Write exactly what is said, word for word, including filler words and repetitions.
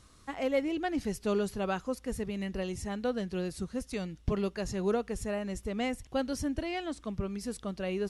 El edil manifestó los trabajos que se vienen realizando dentro de su gestión, por lo que aseguró que será en este mes cuando se entreguen los compromisos contraídos